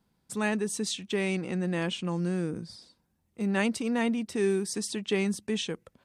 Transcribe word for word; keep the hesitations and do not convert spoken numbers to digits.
landed Sister Jane in the national news. In nineteen ninety-two, Sister Jane's bishop